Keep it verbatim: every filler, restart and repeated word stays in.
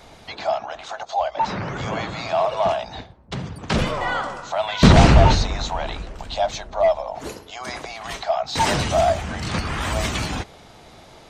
Recon ready for deployment. U A V online. Friendly Shock R C is ready. We captured Bravo. U A V recon standing by. U A V